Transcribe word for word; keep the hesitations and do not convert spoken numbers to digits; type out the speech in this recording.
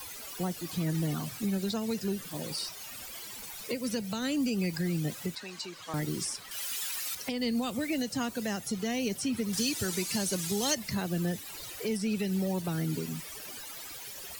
like you can now. You know, there's always loopholes. It was a binding agreement between two parties. And in what we're going to talk about today, it's even deeper because a blood covenant is even more binding.